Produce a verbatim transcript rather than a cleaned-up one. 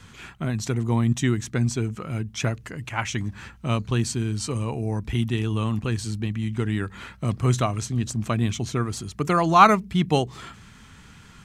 Uh, instead of going to expensive uh, check cashing uh, places uh, or payday loan places, maybe you'd go to your uh, post office and get some financial services. But there are a lot of people